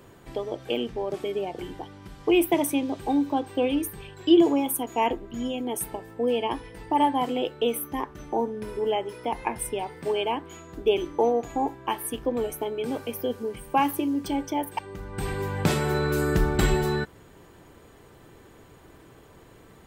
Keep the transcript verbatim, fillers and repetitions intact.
todo el borde de arriba. Voy a estar haciendo un cut crease y lo voy a sacar bien hasta afuera para darle esta onduladita hacia afuera del ojo, así como lo están viendo. Esto es muy fácil, muchachas.